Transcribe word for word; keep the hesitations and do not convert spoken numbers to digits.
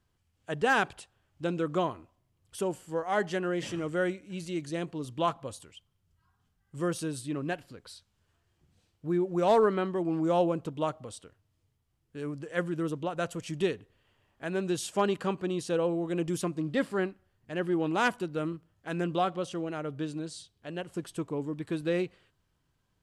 adapt, then they're gone. So for our generation, a very easy example is Blockbusters versus, you know, Netflix. We we all remember when we all went to Blockbuster. It, every there was a block. That's what you did. And then this funny company said, "Oh, we're going to do something different," and everyone laughed at them. And then Blockbuster went out of business, and Netflix took over because they